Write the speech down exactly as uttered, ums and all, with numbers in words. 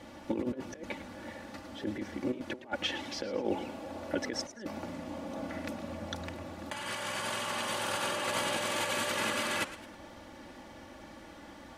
a little bit thick. Should be neat to watch. So let's get started.